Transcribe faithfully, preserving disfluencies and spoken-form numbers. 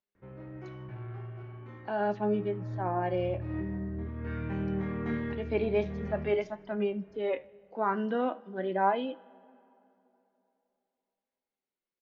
Uhm, fammi pensare, mhmm, preferiresti sapere esattamente quando morirai?